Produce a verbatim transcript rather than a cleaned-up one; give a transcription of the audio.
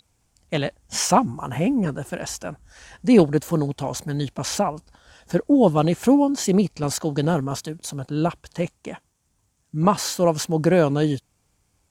Eller sammanhängande förresten. Det ordet får nog tas med en nypa salt. För ovanifrån ser Mittlandsskogen närmast ut som ett lapptäcke. Massor av små gröna ytor